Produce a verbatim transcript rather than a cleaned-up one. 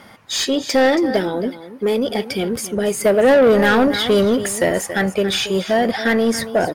She turned down many attempts by several renowned remixers until she heard Honey's work.